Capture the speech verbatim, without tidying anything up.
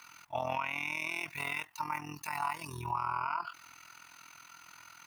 โอ๊ยเพชรทำไมมึงใจร้ายอย่างนี้วะ